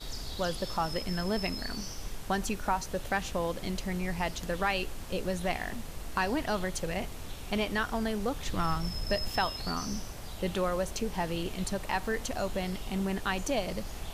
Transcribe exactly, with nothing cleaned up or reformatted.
was the closet in the living room. Once you crossed the threshold and turned your head to the right, it was there. I went over to it, and it not only looked wrong, but felt wrong. The door was too heavy and took effort to open, and when I did,